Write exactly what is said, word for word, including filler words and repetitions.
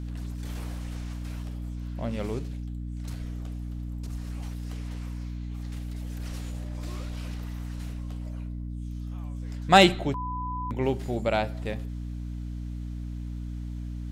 Annyi loot. Majku glupu, brate.